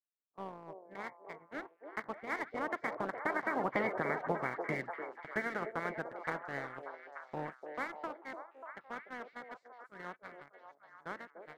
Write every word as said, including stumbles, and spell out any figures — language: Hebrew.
או מעט תלמידים, אנחנו שנייה נשים אותו שאנחנו נחשב איך אנחנו רוצים להשתמש בו בעתיד. אפילו לרשום את זה בצד או ספונסור שיכול להיות להיות לא יודעת